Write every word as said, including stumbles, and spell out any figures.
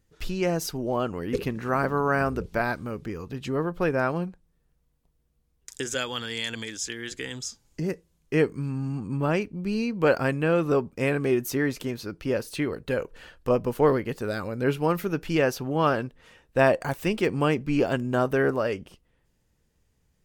P S one where you can drive around the Batmobile. Did you ever play that one? Is that one of the animated series games? It it might be, but I know the animated series games for the P S two are dope. But before we get to that one, there's one for the P S one that I think it might be another, like,